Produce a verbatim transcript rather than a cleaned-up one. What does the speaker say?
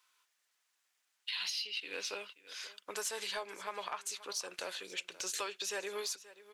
Ja, viel, viel besser. Und tatsächlich haben, haben auch achtzig Prozent dafür gestimmt. Das ist, glaube ich, bisher die höchste